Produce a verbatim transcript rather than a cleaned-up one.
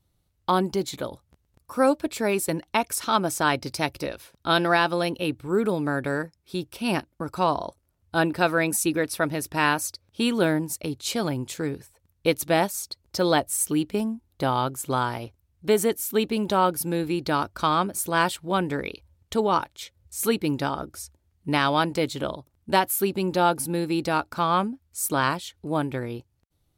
On Digital, Crowe portrays an ex-homicide detective unraveling a brutal murder he can't recall. Uncovering secrets from his past, he learns a chilling truth. It's best to let sleeping dogs lie. Visit sleepingdogsmovie.com slash Wondery to watch Sleeping Dogs, now on digital. That's sleepingdogsmovie.com slash Wondery.